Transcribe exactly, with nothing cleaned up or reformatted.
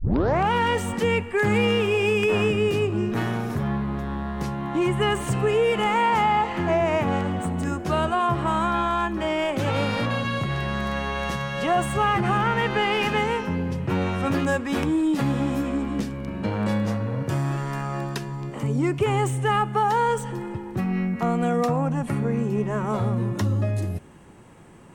Last degree, he's the sweetest to full of honey, just like honey, baby, from the bee. You can't stop us on the road to freedom.